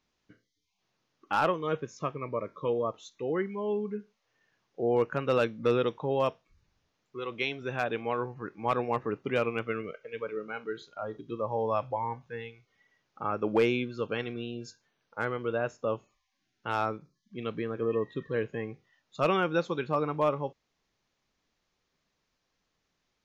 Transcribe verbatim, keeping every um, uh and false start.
I don't know if it's talking about a co-op story mode or kind of like the little co-op little games they had in Modern Modern Warfare three. I don't know if anybody remembers. Uh, you could do the whole uh, bomb thing, uh, the waves of enemies. I remember that stuff. Uh, you know, being like a little two-player thing. So I don't know if that's what they're talking about. I hope